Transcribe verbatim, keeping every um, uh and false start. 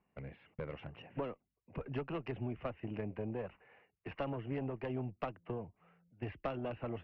Pedro Sánchez. Bueno, yo creo que es muy fácil de entender. Estamos viendo que hay un pacto de espaldas a los